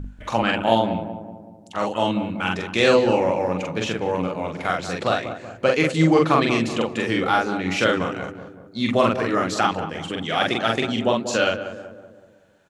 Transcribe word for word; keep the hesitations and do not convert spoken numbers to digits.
comment on on Mandip Gill or, or on John Bishop or on, the, or on the characters they play. But if you were coming into Doctor Who as a new showrunner, you'd want to put your own stamp on things, wouldn't you? I think I think you'd want to